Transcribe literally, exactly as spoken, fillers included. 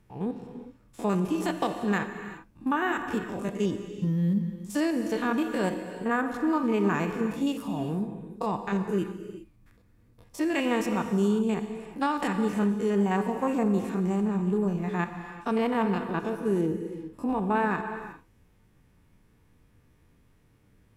ฝนที่จะตกหนักมากผิดปกติซึ่งจะทำให้เกิดน้ำท่วมในหลายพื้นที่ของเกาะอังกฤษซึ่งรายงานฉบับนี้เนี่ยนอกจากมีคำเตือนแล้วเขาก็ยังมีคำแนะนำด้วยนะคะคำแนะนำหลักๆก็คือเขาบอกว่า